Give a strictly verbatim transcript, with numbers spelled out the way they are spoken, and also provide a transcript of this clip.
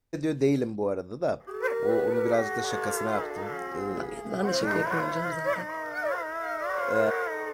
diyor değilim bu arada da. O, onu birazcık da şakasına yaptım. Ee, ben de şaka yapıyorum canım zaten. E,